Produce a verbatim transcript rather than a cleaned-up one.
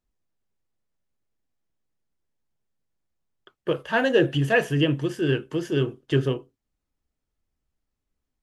不，他那个比赛时间不是不是，就是说